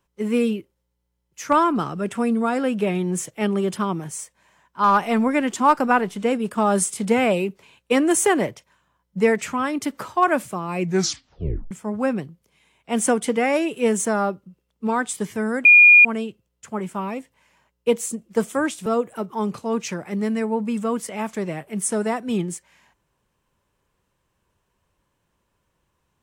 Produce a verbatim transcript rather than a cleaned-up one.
the trauma between Riley Gaines and Leah Thomas. Uh, and we're going to talk about it today because today in the Senate, they're trying to codify this for women. And so today is uh, March the third, twenty twenty-five. It's the first vote of, on cloture, and then there will be votes after that. And so that means